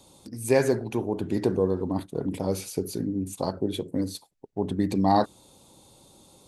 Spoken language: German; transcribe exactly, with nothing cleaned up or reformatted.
sehr, sehr gute rote Beete-Burger gemacht werden. Klar, es ist jetzt irgendwie fragwürdig, ob man jetzt rote Beete mag.